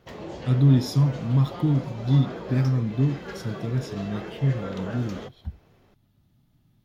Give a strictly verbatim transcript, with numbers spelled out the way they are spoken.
Adolescent, Marco di Bernardo s'intéresse à la nature et à la biologie.